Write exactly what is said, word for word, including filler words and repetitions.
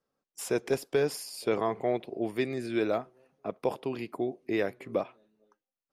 Cette espèce se rencontre au Venezuela, à Porto Rico et à Cuba.